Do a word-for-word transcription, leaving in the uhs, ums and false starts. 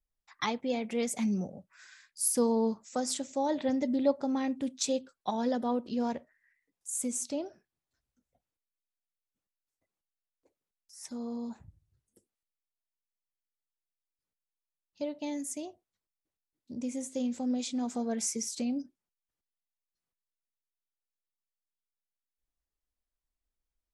I P address, and more. So first of all, run the below command to check all about your system. So here you can see this is the information of our system.